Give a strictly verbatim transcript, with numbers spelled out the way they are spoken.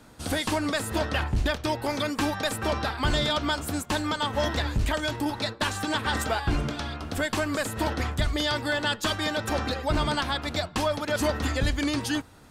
Fake one, best stop that. Death talk on gun talk, best stop that. Man a yard man since ten man a hold that. Carry on talk, get dashed in a hatchback. Fake one, best stop it. Get me hungry and I jab you in a top lip. When I'm on a hype, get boy with a drop kick. You're living in dream.